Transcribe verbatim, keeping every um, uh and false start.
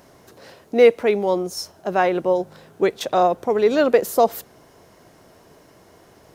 neoprene ones available, which are probably a little bit soft